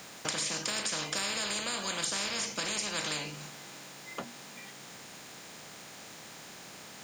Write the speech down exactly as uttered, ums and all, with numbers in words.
Altres ciutats: El Caire, Lima, Buenos Aires, París i Berlín.